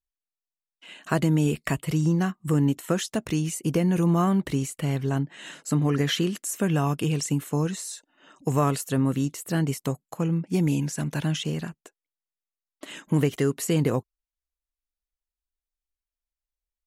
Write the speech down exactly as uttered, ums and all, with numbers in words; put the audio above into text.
hade med Katrina vunnit första pris i den romanpristävlan som Holger Schilds förlag i Helsingfors och Wahlström och Widstrand i Stockholm gemensamt arrangerat. Hon väckte uppseende och